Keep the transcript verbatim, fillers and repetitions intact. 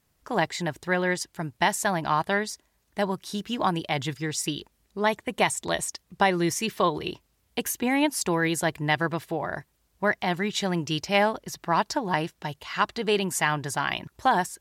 collection of thrillers from best-selling authors that will keep you on the edge of your seat, like The Guest List by Lucy Foley. Experience stories like never before, where every chilling detail is brought to life by captivating sound design. Plus,